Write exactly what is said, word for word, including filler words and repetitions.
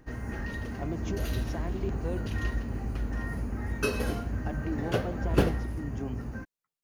Amateur Sandy third at the Open Championship in June.